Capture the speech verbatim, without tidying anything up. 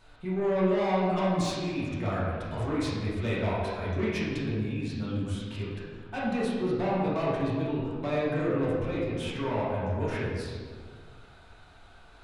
He wore a long, non-sleeved garment of recently flayed oxhide, reaching to the knees in a loose kilt, and this was bound about his middle by a girdle of plaited straw and rushes.